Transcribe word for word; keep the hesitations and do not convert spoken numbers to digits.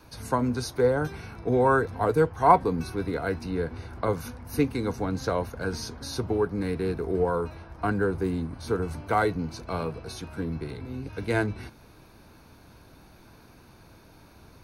from despair, or are there problems with the idea of thinking of oneself as subordinated or under the sort of guidance of a supreme being? Again,